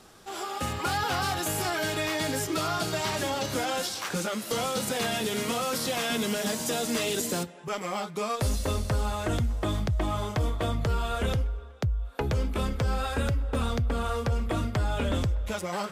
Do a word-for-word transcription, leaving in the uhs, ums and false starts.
My heart is hurting, it's more than a crush. Cause I'm frozen in motion and my head tells me to stop, but my heart goes bum, bottom, bum, bum, bum, bum, bottom. Bum, bum, bottom, bum, bum, bum, bum, bottom. Cause my heart